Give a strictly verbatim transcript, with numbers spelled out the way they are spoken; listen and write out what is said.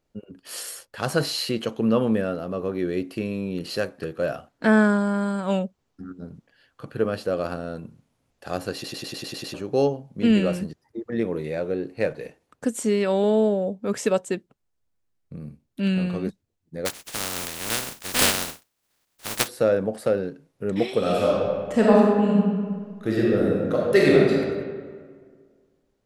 음, 다섯 시 조금 넘으면 아마 거기 웨이팅이 시작될 거야. 아, 어, 음, 커피를 마시다가 한 다섯 시 주고 민디 가서 음, 이제 테이블링으로 예약을 해야 돼. 그치, 오, 역시 맛집. 음, 그럼 음, 거기서 내가 삼겹살, 목살을 먹고 나서 대박, 응. 그 집은 껍데기만 튀겨.